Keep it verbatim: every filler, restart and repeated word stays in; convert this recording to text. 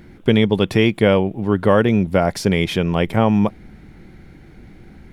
been able to take uh, regarding vaccination? Like how m-